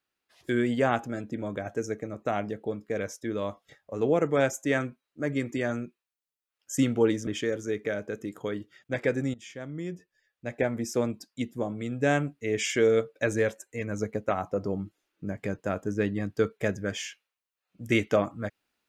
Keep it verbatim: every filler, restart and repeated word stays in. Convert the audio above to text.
ő így átmenti magát ezeken a tárgyakon keresztül a, a lore-ba, ezt ilyen, megint ilyen szimbolizmus érzékeltetik, hogy neked nincs semmid, nekem viszont itt van minden, és ezért én ezeket átadom neked, tehát ez egy ilyen tök kedves déta meg